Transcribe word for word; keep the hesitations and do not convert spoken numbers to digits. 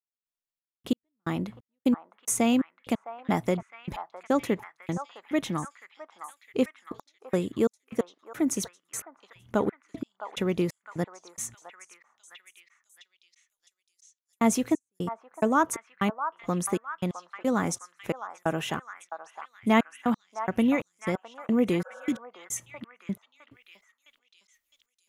Keep in mind, you can use the same method filtered as original. If you'll see the differences, but we need to reduce the noise. As you can see, there are lots of problems that you can realize in Photoshop. Now you know how to sharpen your image and reduce edges.